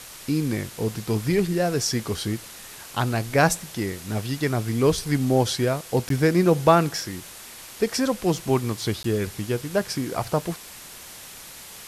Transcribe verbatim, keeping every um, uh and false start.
είναι ότι το δύο χιλιάδες είκοσι αναγκάστηκε να βγει και να δηλώσει δημόσια ότι δεν είναι ο Banksy. Δεν ξέρω πώς μπορεί να τους έχει έρθει, γιατί εντάξει, αυτά που